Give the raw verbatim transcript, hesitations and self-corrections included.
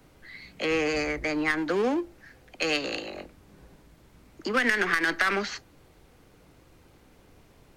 eh, de ñandú, eh, y bueno, nos anotamos.